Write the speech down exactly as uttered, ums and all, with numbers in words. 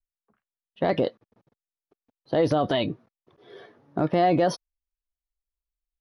Check it. Say something. Okay, I guess.